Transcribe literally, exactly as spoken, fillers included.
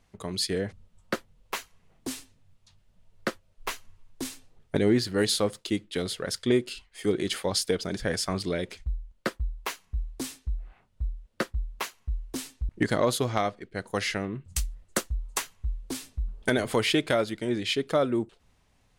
comes here. And always very soft kick, just right click, feel each four steps, and this is how it sounds like. You can also have a percussion. And for shakers, you can use a shaker loop.